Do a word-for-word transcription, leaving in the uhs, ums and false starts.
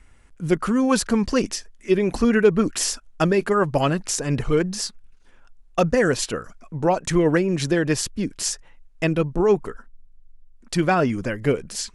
The crew was complete. It included a boots, a maker of bonnets and hoods, a barrister brought to arrange their disputes, and a broker to value their goods.